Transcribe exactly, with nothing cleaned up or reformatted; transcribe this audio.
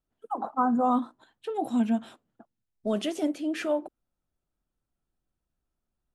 这么夸张，这么夸张。我之前听说过，